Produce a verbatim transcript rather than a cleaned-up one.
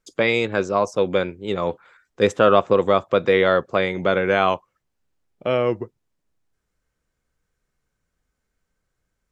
Spain has also been, you know, they started off a little rough, but they are playing better now. Um,